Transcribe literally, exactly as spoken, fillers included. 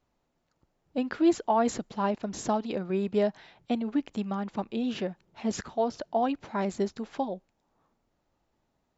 Increased oil supply from Saudi Arabia and weak demand from Asia has caused oil prices to fall.